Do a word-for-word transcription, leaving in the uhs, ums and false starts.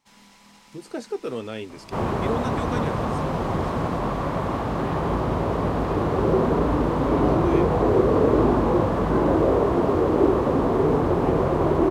難しかったのはないんですけど、いろんな業界にありますよ。